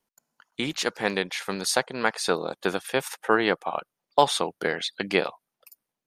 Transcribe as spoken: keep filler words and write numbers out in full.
Each appendage from the second maxilla to the fifth pereiopod also bears a gill.